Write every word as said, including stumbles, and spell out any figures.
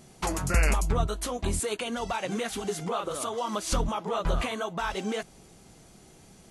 My brother Tunky said can't nobody mess with his brother, so I'ma show my brother can't nobody mess.